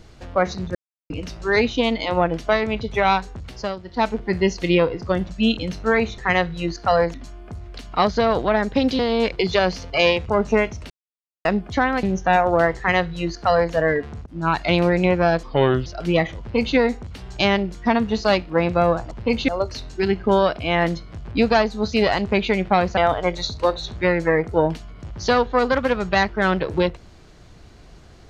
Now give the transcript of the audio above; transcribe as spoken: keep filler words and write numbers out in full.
questions regarding inspiration and what inspired me to draw. So the topic for this video is going to be inspiration, kind of use colors. Also, what I'm painting today is just a portrait. I'm trying like a style where I kind of use colors that are not anywhere near the colors of the actual picture, and kind of just like rainbow in a picture. It looks really cool, and you guys will see the end picture and you probably saw it, and it just looks very very cool. So for a little bit of a background with